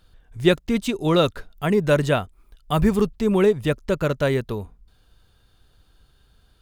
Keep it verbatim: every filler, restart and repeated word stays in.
व्यक्तीची ओळख आणि दर्जा अभिवृत्तीमुळे व्यक्त करता येतो.